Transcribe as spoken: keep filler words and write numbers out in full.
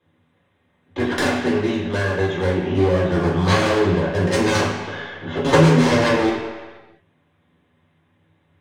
discussing these matters right here as a reminder, and, and uh, some of you already